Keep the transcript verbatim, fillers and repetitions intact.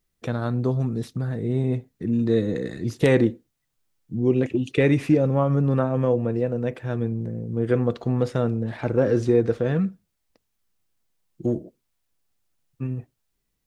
كان عندهم اسمها ايه ال- الكاري. بيقول لك الكاري فيه انواع منه ناعمه ومليانه نكهه من من غير ما تكون مثلا حراقه زياده، فاهم؟ و... مم.